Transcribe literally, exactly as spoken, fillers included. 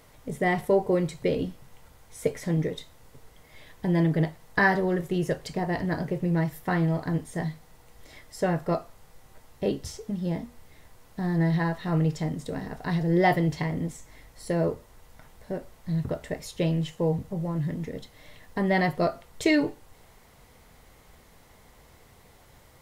is therefore going to be six hundred. And then I'm going to add all of these up together, and that'll give me my final answer. So I've got eight in here, and I have, how many tens do I have? I have eleven tens. So I'll put, and I've got to exchange for a one hundred. And then I've got two